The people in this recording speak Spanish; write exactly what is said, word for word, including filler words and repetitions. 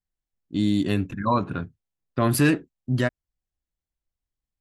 y entre otras. Entonces, ya